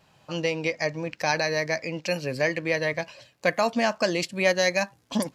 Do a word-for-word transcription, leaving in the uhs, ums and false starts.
देंगे, admit card आ जाएगा, entrance result भी आ जाएगा, कट ऑफ में आपका लिस्ट भी आ जाएगा,